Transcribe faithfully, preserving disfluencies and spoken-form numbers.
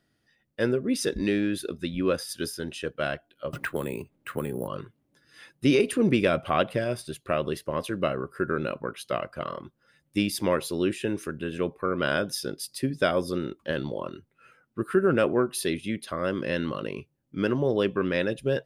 and the recent news of the U S Citizenship Act of twenty twenty-one. The H one B Guy podcast is proudly sponsored by Recruiter Networks dot com, the smart solution for digital perm ads since two thousand one. Recruiter Networks saves you time and money, minimal labor management,